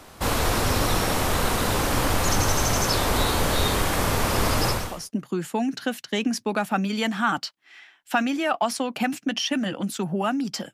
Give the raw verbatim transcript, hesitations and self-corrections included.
Kostenprüfung trifft Regensburger Familien hart. Familie Osso kämpft mit Schimmel und zu hoher Miete.